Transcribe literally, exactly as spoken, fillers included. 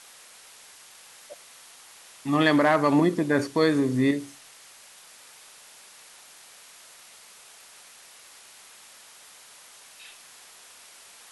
Não lembrava muito das coisas isso.